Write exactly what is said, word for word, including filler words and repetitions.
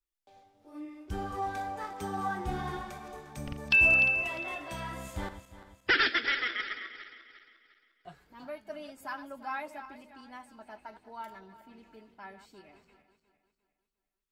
Number three, saang lugar sa Pilipinas matatagpuan ang Philippine Tarsier?